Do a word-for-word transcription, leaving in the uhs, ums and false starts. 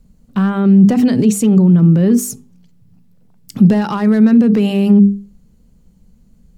Um, definitely single numbers. But I remember being